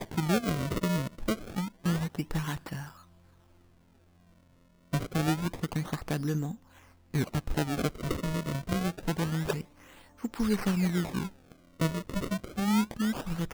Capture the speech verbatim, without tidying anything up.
Installez votre téléphone en récupérateur. Installez-vous très confortablement et après vous êtes installé dans deux états d'allongé, vous pouvez fermer les yeux et vous concentrez uniquement sur votre